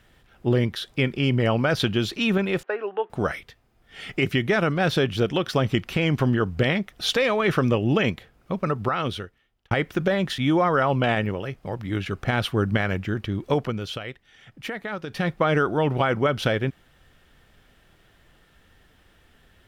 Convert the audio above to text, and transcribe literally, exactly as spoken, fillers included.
links in email messages, even if they look right. If you get a message that looks like it came from your bank, stay away from the link. Open a browser, type the bank's U R L manually, or use your password manager to open the site. Check out the TechByter Worldwide website and